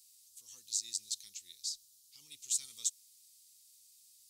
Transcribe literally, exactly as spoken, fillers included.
for heart disease in this country is? How many percent of us